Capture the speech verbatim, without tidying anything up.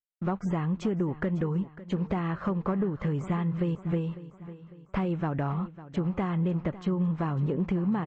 Vóc dáng chưa đủ cân đối, chúng ta không có đủ thời gian vê vê. Thay vào đó, chúng ta nên tập trung vào những thứ mà